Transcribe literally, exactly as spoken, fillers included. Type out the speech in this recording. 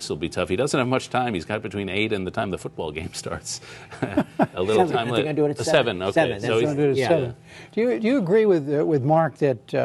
will be tough. He doesn't have much time. He's got between eight and the time the football game starts. A little seven. time left. Do it at seven. seven. Okay. Seven. So he's, do it at yeah. seven. Do you do you agree with uh, with Mark that? Uh,